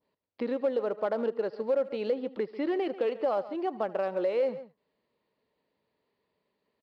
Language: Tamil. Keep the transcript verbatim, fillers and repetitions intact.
திருவள்ளுவர் படம் இருக்கிற சுவரொட்டியில இப்படி சிறுநீர் கழித்து அசிங்கம் பண்றாங்களே.